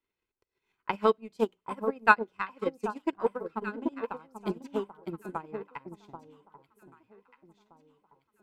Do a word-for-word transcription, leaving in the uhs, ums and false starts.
I hope you take every thought captive so you can overcome limiting thoughts and take inspired action.